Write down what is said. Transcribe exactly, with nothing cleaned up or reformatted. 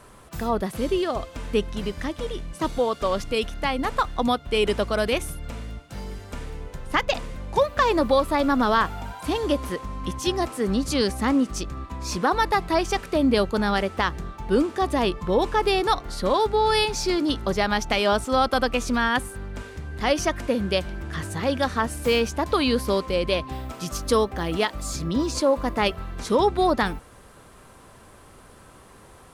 結果を出せるようできる限りサポートをしていきたいなと思っているところです。さて、今回の防災ママは先月いちがつにじゅうさんにち柴又帝釈天で行われた文化財防火デーの消防演習にお邪魔した様子をお届けします。帝釈天で火災が発生したという想定で、自治町会や市民消火隊、消防団、